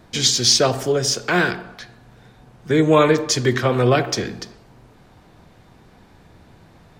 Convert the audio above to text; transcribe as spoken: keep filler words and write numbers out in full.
Just a selfless act. They wanted to become elected.